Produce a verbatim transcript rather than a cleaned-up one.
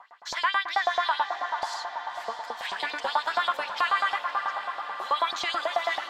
Won't you let